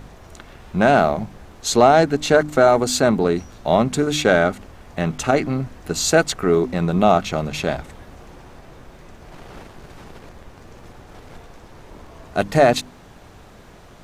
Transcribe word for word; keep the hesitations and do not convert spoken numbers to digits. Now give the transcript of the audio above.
Now, slide the check valve assembly onto the shaft and tighten the set screw in the notch on the shaft. Attach